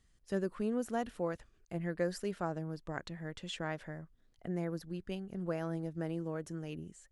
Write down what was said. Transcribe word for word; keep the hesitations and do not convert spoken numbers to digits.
So the queen was led forth, and her ghostly father was brought to her to shrive her, and there was weeping and wailing of many lords and ladies.